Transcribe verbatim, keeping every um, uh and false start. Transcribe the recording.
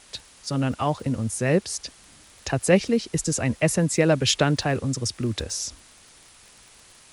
sondern auch in uns selbst. Tatsächlich ist es ein essentieller Bestandteil unseres Blutes.